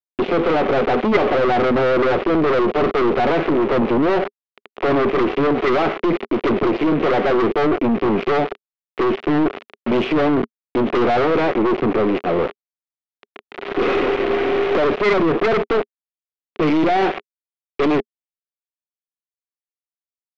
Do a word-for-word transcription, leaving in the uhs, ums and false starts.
La tratativa para la remodelación del aeropuerto de Tarragín continuó con el presidente Vázquez y que el presidente Lacalle Pou impulsó en su visión integradora y descentralizadora. Tercer aeropuerto seguirá en el